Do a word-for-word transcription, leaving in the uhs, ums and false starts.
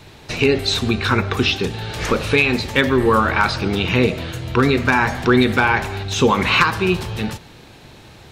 hits, we kind of pushed it. But fans everywhere are asking me, hey, bring it back, bring it back. So I'm happy and